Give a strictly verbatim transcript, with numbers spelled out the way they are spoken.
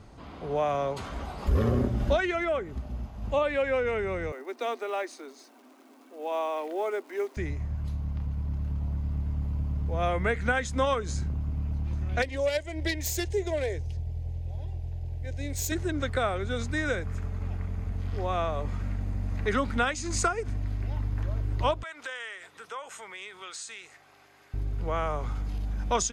Wow. Oi, oi, oi. Oi, oi, oi, oi, oi, oi. Without the license. Wow, what a beauty. Wow, make nice noise. And you haven't been sitting on it. You didn't sit in the car, you just did it. Wow. It look nice inside? Open the, the door for me, we'll see. Wow. Oh, so